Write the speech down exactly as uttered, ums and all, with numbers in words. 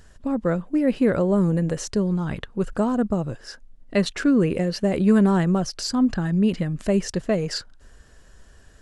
Barbara, we are here alone in the still night, with God above us, as truly as that you and I must sometime meet him face to face.